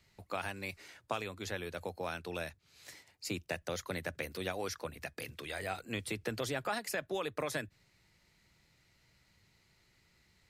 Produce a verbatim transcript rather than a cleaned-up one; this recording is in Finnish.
hän, niin paljon kyselyitä koko ajan tulee siitä, että olisiko niitä pentuja, olisiko niitä pentuja. Ja nyt sitten tosiaan kahdeksan pilkku viisi prosenttia